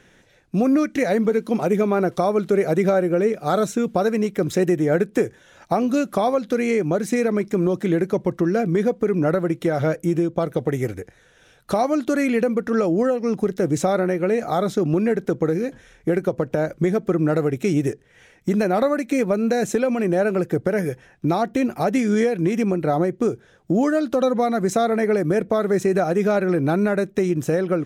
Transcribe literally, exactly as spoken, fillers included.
முன்னூற்றி ஐம்பதுக்கும் அதிகமான காவல்துறை அதிகாரிகளை அரசு பதவி நீக்கம் செய்ததை அடுத்து அங்கு காவல்துறையை மறுசீரமைக்கும் நோக்கில் எடுக்கப்பட்டுள்ள மிக பெரும் நடவடிக்கையாக இது பார்க்கப்படுகிறது. காவல்துறையில் இடம்பெற்றுள்ள ஊழல்கள் குறித்த விசாரணைகளை அரசு முன்னெடுத்த பிறகு எடுக்கப்பட்ட மிக பெரும் நடவடிக்கை இது. இந்த நடவடிக்கை வந்த சில மணி நேரங்களுக்கு பிறகு நாட்டின் அதி உயர் நீதிமன்ற அமைப்பு ஊழல் தொடர்பான விசாரணைகளை மேற்பார்வை செய்த அதிகாரிகளின் நன்னடத்தையின் செயல்கள்